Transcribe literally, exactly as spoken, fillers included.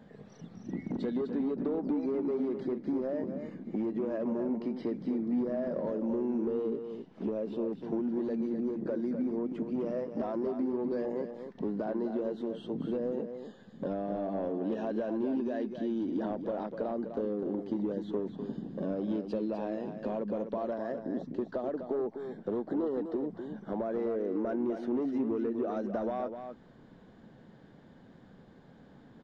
चलिए, तो ये दो बीघे में ये खेती है, ये जो है मूंग की खेती हुई है और मूंग में जो है सो फूल भी लगी हुई है, कली भी हो चुकी है, दाने भी हो गए हैं, कुछ दाने जो है सो सूख गए हैं। लिहाजा नील गाय की यहाँ पर आक्रांत उनकी जो है सो ये चल रहा है, कहर बरपा रहा है। उसके कहर को रोकने हेतु हमारे माननीय सुनील जी बोले जो आज दवा